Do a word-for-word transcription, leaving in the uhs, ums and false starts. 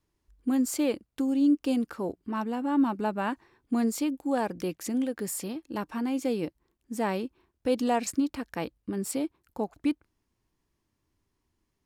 मोनसे टूरिं कैन'खौ माब्लाबा माब्लाबा मोनसे गुवार डेकजों लोगोसे लाफानाय जायो, जाय पैडलार्सनि थाखाय मोनसे 'क'कपिट'।